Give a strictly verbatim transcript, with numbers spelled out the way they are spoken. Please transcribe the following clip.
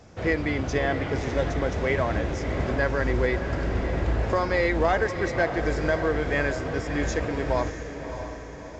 Pin being jammed because there's not too much weight on it. There's never any weight. From a rider's perspective, there's a number of advantages to this new chicken wing box.